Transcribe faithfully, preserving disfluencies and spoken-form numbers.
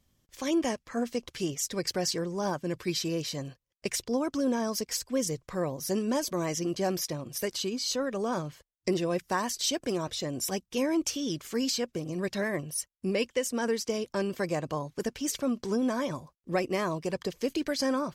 Find that perfect piece to express your love and appreciation. Explore Blue Nile's exquisite pearls and mesmerizing gemstones that she's sure to love. Enjoy fast shipping options like guaranteed free shipping and returns. Make this Mother's Day unforgettable with a piece from Blue Nile. Right now, get up to fifty percent off